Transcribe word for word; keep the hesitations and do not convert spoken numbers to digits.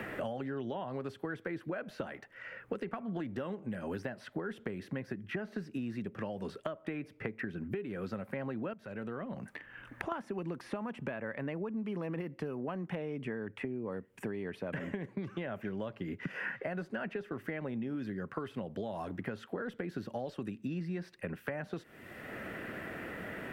all year long with a Squarespace website. What they probably don't know is that Squarespace makes it just as easy to put all those updates, pictures, and videos on a family website of their own. Plus, it would look so much better, and they wouldn't be limited to one page or two or three or seven. Yeah, if you're lucky. And it's not just for family news or your personal blog, because Squarespace is also the easiest and fastest